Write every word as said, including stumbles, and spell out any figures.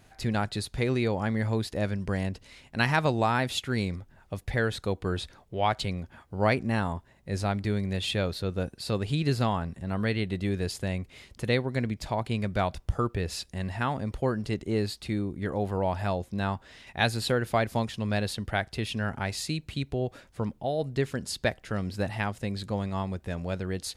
to Not Just Paleo. I'm your host, Evan Brand, and I have a live stream of Periscopers watching right now as I'm doing this show. So the so the heat is on, and I'm ready to do this thing. Today we're going to be talking about purpose and how important it is to your overall health. Now, as a certified functional medicine practitioner, I see people from all different spectrums that have things going on with them, whether it's